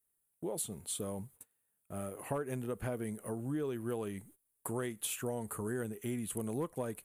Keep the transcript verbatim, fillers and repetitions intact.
Wilson. So uh, Hart ended up having a really, really great, strong career in the eighties when it looked like